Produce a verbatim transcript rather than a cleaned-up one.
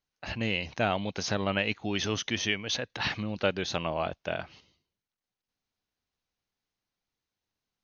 Niin, tämä on muuten sellainen ikuisuuskysymys, että minun täytyy sanoa, että